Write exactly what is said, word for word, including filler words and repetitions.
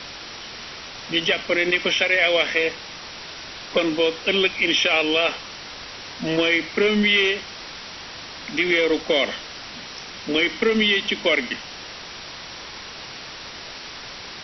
ñu jàpp ne ni ko charia waxee kon boog ëllëg incha allah mooy premier di weeru koor mooy premier ci koor gi